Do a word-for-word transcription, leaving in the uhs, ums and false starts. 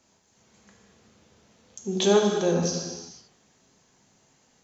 джаз дэнс